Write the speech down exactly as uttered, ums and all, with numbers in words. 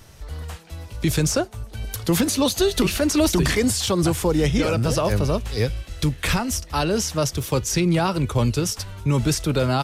Wie findest du? Du findest lustig? Du, ich find's lustig. Du grinst schon so vor dir her. Ja, oder pass ne? auf, pass auf. Ja. Du kannst alles, was du vor zehn Jahren konntest, nur bist du danach